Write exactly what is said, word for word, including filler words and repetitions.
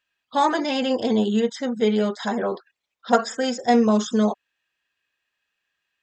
culminating in a YouTube video titled Huxley's Emotional